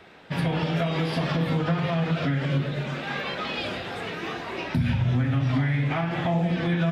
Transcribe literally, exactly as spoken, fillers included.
Told I was something for a lot of pain. When I'm great, I always